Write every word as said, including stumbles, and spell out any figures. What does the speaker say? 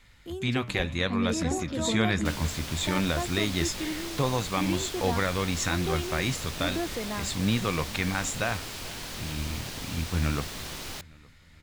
Opino que al diablo las instituciones, la Constitución, las leyes, todos vamos obradorizando al país. Total, es un ídolo, ¿qué más da? Y, y bueno, lo